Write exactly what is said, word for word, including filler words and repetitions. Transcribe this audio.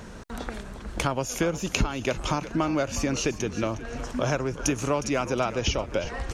Cafodd ffyrdd i caig ar Parc Manwerthu yn Llandudno oherwydd difrod i adeiladau siopau.